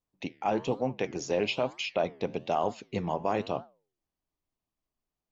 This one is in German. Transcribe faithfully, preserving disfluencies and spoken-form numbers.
Die Alterung der Gesellschaft steigt der Bedarf immer weiter.